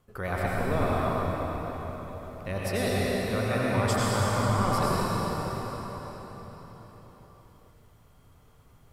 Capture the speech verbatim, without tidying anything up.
graphic below. That's it. Go ahead and watch the